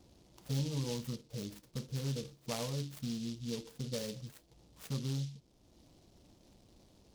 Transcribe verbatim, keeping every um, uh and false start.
Thin rolls of paste prepared of flour, cheese, yolks of eggs, sugar,